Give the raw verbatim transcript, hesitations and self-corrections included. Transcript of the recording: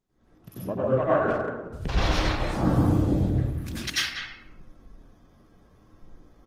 Motherfucker!